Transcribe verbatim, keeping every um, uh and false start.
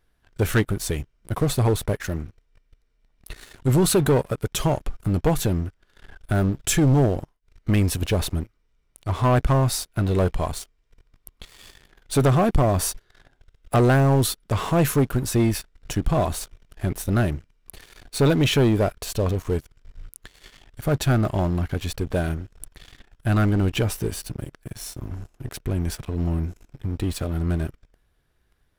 the frequency across the whole spectrum. We've also got at the top and the bottom um, two more means of adjustment, a high pass and a low pass. So the high pass allows the high frequencies to pass, hence the name. So let me show you that to start off with. If I turn that on like I just did there, and I'm going to adjust this to make this, I'll explain this a little more in, in detail in a minute.